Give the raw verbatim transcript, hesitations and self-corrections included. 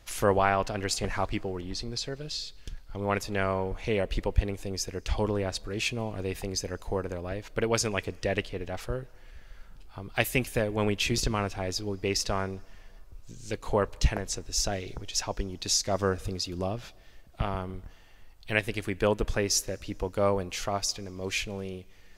for a while to understand how people were using the service. Um, we wanted to know, hey, are people pinning things that are totally aspirational? Are they things that are core to their life? But it wasn't like a dedicated effort. Um, I think that when we choose to monetize, it will be based on the core tenets of the site, which is helping you discover things you love. Um, and I think if we build a place that people go and trust and emotionally